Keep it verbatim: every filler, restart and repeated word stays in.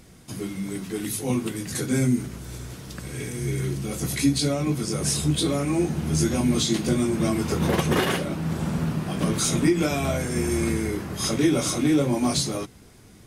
ולפעול ולהתקדם. זה התפקיד שלנו וזה הזכות שלנו, וזה גם מה שייתן לנו גם את הכוח לבצע. אבל חלילה, חלילה, חלילה ממש